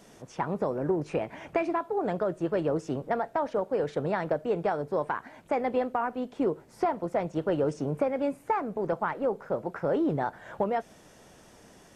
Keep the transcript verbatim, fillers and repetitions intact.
抢走了路权，但是他不能够集会游行。那么到时候会有什么样一个变调的做法？在那边 barbecue 算不算集会游行？在那边散步的话，又可不可以呢？我们要。